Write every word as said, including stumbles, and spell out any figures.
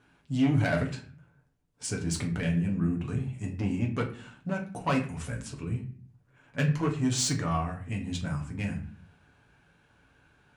"You haven't," said his companion rudely, indeed, but not quite offensively, and put his cigar in his mouth again.